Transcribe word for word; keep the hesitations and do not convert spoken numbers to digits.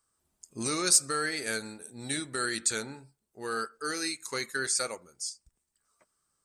Louisbury and Newburyton were early Quaker settlements.